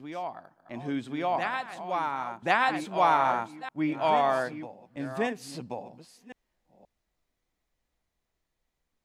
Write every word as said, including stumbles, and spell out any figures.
we are and whose we are. That's why, that's we why are we are invincible.